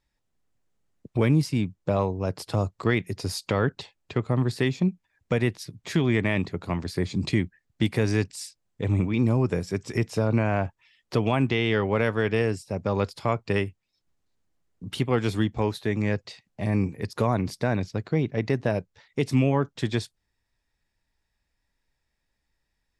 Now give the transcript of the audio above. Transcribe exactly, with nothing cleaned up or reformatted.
When you see Bell, let's talk, great. It's a start to a conversation, but it's truly an end to a conversation too, because it's, I mean, we know this. It's it's on a, it's a one day or whatever it is, that Bell Let's Talk day. People are just reposting it and it's gone. It's done. It's like, great, I did that. It's more to just